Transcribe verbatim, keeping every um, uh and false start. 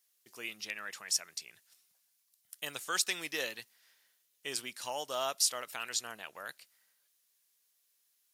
in January twenty seventeen. And the first thing we did is we called up startup founders in our network,